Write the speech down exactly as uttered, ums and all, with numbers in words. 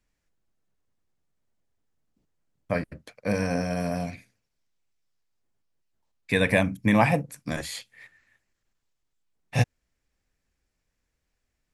طيب. آه كده كام؟ اتنين واحد، ماشي.